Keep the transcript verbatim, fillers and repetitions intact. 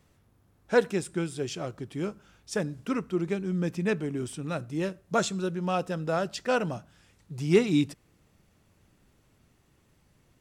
Herkes gözyaşı akıtıyor. Sen durup dururken ümmetine bölüyorsun lan diye başımıza bir matem daha çıkarma diye it.